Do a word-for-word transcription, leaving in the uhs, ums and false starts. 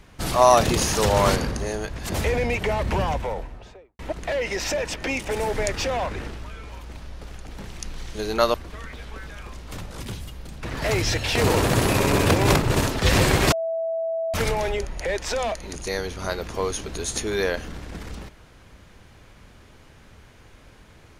Oh, he's still on it, damn it. Enemy got Bravo. Hey, your set's beefing over at Charlie. There's another. Hey, secure. Mm-hmm. On you. Heads up. He's damaged behind the post, but there's two there.